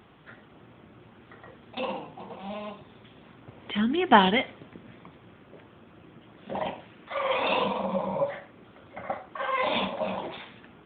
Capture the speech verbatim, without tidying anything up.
Tell me about it.